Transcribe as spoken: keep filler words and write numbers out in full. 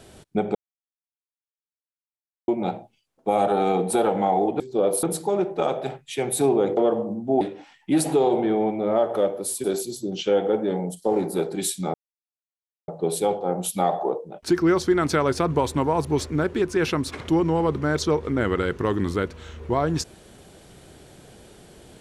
nepārruna par dzeramā ūdens kvalitāti šiem cilvēkiem. Var būt izdevumi un ārkārtas izlīdz šajā gadījumā mums palīdzēt risināt tos jautājumus nākotnē. Cik liels finansiālais atbalsts no valsts būs nepieciešams, to novada mērs vēl nevarēja prognozēt. Vaiņas